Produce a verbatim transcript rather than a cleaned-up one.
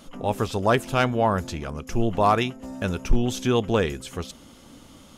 offers a lifetime warranty on the tool body and the tool steel blades for